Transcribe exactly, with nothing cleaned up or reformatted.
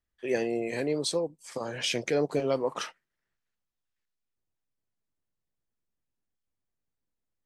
يعني هاني مصاب، فعشان كده ممكن يلعب أكرم.